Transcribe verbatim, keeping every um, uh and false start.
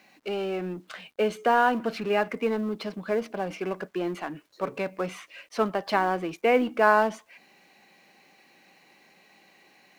em, esta imposibilidad que tienen muchas mujeres para decir lo que piensan, Sí. porque pues son tachadas de histéricas,